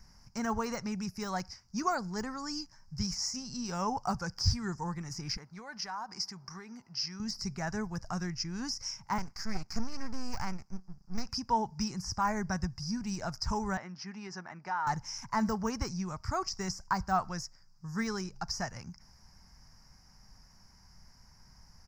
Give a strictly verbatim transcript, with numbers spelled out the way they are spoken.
in a way that made me feel like you are literally the C E O of a kiruv organization. Your job is to bring Jews together with other Jews and create community and make people be inspired by the beauty of Torah and Judaism and God. And the way that you approach this, I thought was really upsetting.